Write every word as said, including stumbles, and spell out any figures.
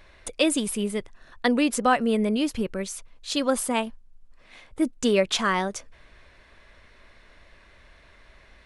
Izzy sees it and reads about me in the newspapers, she will say, "The dear child."